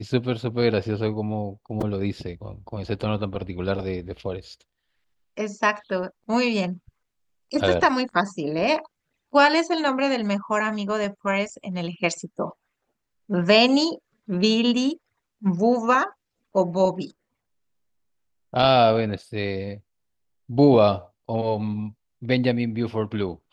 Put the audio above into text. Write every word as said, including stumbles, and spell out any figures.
Y súper, súper gracioso como, como lo dice, con, con ese tono tan particular de, de Forrest. Exacto, muy bien. A Esto está ver, muy fácil, ¿eh? ¿Cuál es el nombre del mejor amigo de Forrest en el ejército? ¿Benny, Billy, Bubba o Bobby? ah, bueno, este, Búa o mm, Benjamin Buford Blue.